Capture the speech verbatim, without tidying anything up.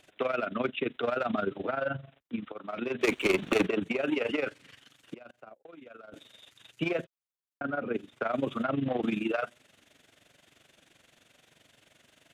toda la noche, toda la madrugada, informarles de que desde el día de ayer y hasta hoy a las siete registrábamos una movilidad